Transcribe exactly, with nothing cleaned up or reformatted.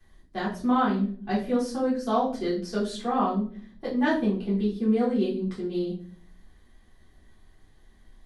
That's mine. I feel so exalted, so strong, that nothing can be humiliating to me.